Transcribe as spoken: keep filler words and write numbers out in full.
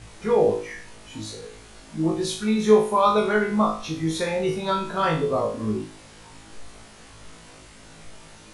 "George," she said, "you will displease your father very much if you say anything unkind about Marie."